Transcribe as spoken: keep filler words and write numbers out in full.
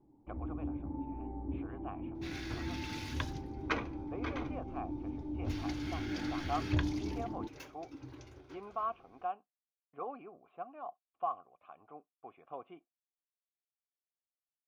这不是为了省钱，实在是不可能。雷震芥菜这是芥菜上面下缸，七天后取出，阴巴成干，揉以五香料，放入坛中，不许透气。